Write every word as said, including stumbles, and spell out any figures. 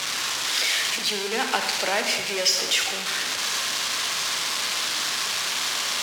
Юля, отправь весточку.